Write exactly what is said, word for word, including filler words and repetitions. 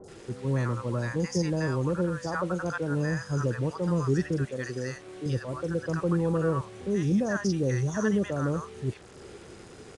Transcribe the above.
இப்பவும் வேணாம் போல. நேத்து இல்ல ஓனர் ஷாப்பெல்லாம் காட்டுறாங்க. அங்க மொத்தமா வெறிச்சோடி கிடக்குது. இங்க பார்த்த அந்த கம்பெனி ஓனரும் ஏய் என்ன ஆச்சுங்க யாருமே காணோம்.